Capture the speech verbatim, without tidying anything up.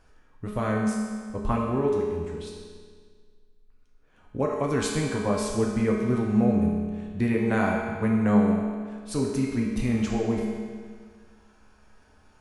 refines upon worldly interest. What others think of us would be of little moment, did it not, when known, so deeply tinge what we